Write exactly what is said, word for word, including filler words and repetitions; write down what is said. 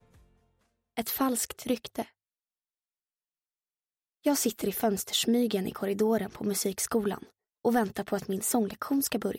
Ett falskt rykte. Jag sitter i fönstersmygen i korridoren på musikskolan och väntar på att min sånglektion ska börja.